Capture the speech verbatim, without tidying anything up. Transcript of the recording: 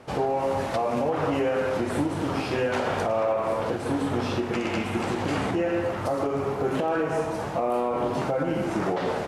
то многие присутствующие, присутствующие при Иисусе Христе как бы пытались утихомирить его.